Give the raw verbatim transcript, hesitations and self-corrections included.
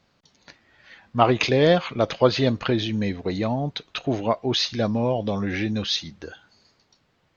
Marie-Claire, la troisième présumée voyante, trouvera aussi la mort dans le génocide.